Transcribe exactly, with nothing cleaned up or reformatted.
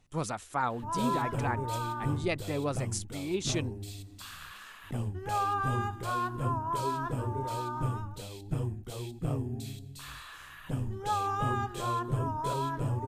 'Twas a foul deed, I grant, and yet there was expiation.